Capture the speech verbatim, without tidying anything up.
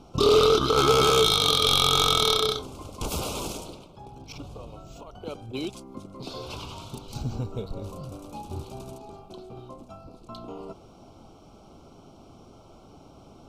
Shut the fuck up, dude.